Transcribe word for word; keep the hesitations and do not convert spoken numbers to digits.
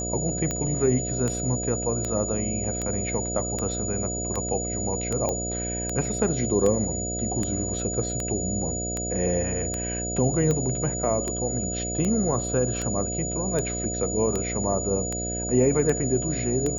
algum tempo livre aí quiser se manter atualizado aí em referente ao que está acontecendo aí na cultura pop de um modo geral. Essas séries de dorama, que inclusive você até citou uma, estão é, ganhando muito mercado atualmente. Tem uma série chamada, que entrou na Netflix agora, chamada, e aí vai depender do gênero